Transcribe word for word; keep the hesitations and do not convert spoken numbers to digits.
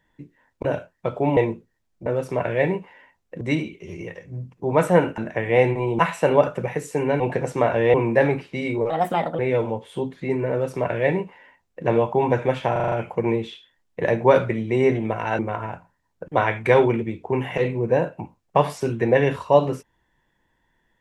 انا بكون يعني ده بسمع اغاني دي. ومثلا الاغاني احسن وقت بحس ان انا ممكن اسمع اغاني مندمج فيه وانا بسمع الاغنيه ومبسوط فيه ان انا بسمع اغاني، لما اكون بتمشى على الكورنيش. الاجواء بالليل مع مع مع الجو اللي بيكون حلو ده، افصل دماغي خالص.